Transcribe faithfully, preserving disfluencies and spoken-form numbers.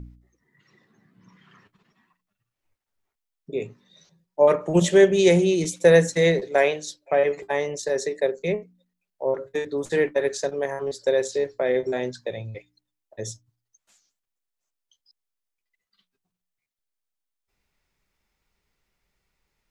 ये और पूंछ में भी यही इस तरह से लाइंस, फाइव लाइंस ऐसे करके, और फिर दूसरे डायरेक्शन में हम इस तरह से फाइव लाइंस करेंगे ऐसे।